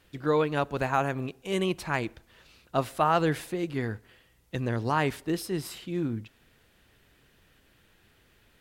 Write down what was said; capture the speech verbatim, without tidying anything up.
growing up without having any type of father figure in their life. This is huge.